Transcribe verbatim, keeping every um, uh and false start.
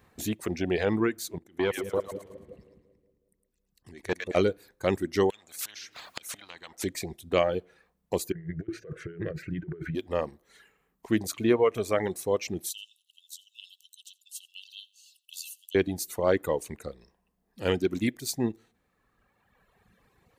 Musik von Jimi Hendrix und Gewehr für wir kennen alle Country Joe and the Fish, I Feel Like I'm Fixing to Die aus dem Bushwick-Film als Lied über Vietnam. Creedence Clearwater sang Unfortunate der Dienst freikaufen kann. Eine der beliebtesten